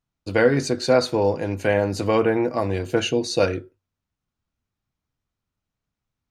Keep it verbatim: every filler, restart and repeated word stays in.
was very successful in fans voting on the official site.